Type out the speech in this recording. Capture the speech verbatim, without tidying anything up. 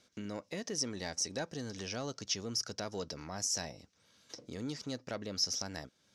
Но эта земля всегда принадлежала кочевым скотоводам маасай, и у них нет проблем со слонами.